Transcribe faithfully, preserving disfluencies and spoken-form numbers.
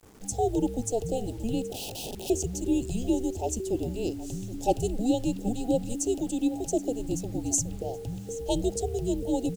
처음으로 포착한 블랙 팔십칠 일 일 년 후 다시 촬영해 같은 모양의 고리와 빛의 구조를 포착하는 데 성공했습니다. 한국천문연구원의